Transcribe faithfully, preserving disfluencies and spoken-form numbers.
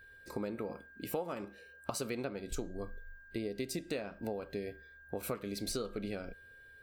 kommandoer i forvejen, og så venter man i to uger. Det, det er tit der, hvor, at, hvor folk der ligesom sidder på de her